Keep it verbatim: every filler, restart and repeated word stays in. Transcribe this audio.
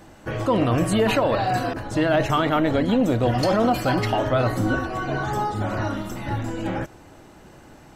更能接受哎。接下来尝一尝这个鹰嘴豆磨成的粉炒出来的糊。